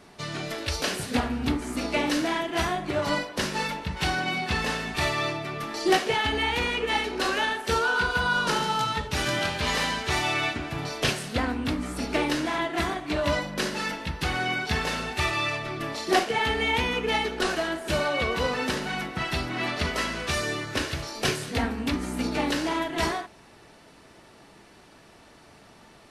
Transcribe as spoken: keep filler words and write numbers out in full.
La música en la radio, la que alegra el corazón. Es la música en la radio, la que alegra el corazón. Es la música en la radio.